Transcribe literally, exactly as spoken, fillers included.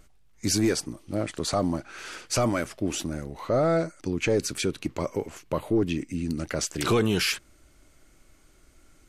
известно, да, что самое, самая вкусная уха получается все-таки по, в походе и на костре. Конечно.